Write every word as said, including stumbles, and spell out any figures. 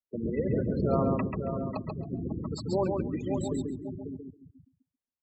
from the air. But, um, this morning, producing